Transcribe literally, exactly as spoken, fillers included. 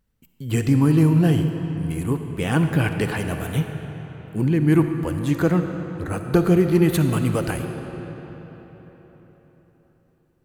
यदि मैले उनलाई मेरो प्यान कार्ड देखाइन भने उनले मेरो पञ्जीकरण रद्द गरिदिनेछन् भनी बताइन्।